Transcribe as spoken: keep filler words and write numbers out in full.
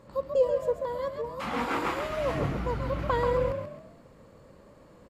เขาเปลี่ยนสตาร์ทรถแล้วแต่เขาปัง